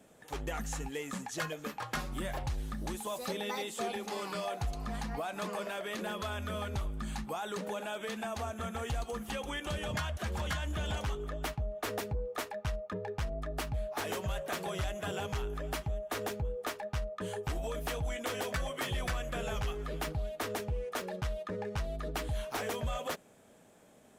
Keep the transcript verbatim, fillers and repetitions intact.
Production, ladies and gentlemen. Yeah, we saw feeling it surely monon. Wano kona vena vanono. Walu kona vena vanono. Ya bonfie wino yo mata ko yandalama. Ayo mata ko yandalama. Ubonfie wino yo mubili wandalama. Ayo mabo.